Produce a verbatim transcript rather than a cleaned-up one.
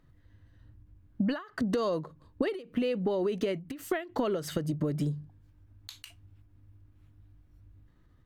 black dog wey dey play ball wey get different colours for di body